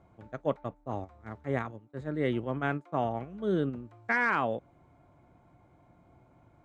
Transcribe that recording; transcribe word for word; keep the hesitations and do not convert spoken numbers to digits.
ผมจะกดตอบสองครับขยะผมจะเฉลี่ยอยู่ประมาณ สองหมื่นเก้าพัน